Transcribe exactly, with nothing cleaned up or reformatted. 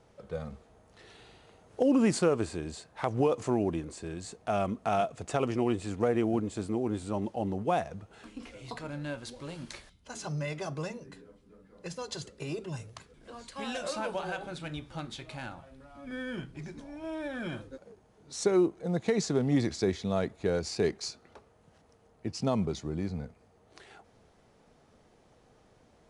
down. All of these services have worked for audiences, um, uh, for television audiences, radio audiences and audiences on, on the web. He's got a nervous blink. That's a mega blink. It's not just a blink. It looks like what happens when you punch a cow. So, in the case of a music station like uh, Six, it's numbers really, isn't it?